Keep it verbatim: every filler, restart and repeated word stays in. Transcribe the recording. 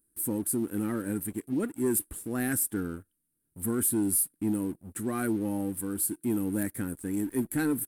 folks in, in our edification, what is plaster versus, you know, drywall versus, you know, that kind of thing. And, and kind of